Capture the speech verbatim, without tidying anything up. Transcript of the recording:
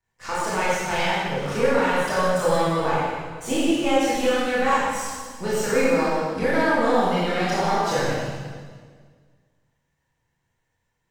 Customized plan with clear milestones along the way, so you can get to feeling your best. With Cerebral, you're not alone in your mental health journey.